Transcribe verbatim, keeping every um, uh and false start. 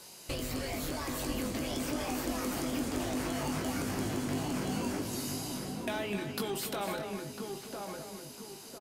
I ain't a ghost, I'm a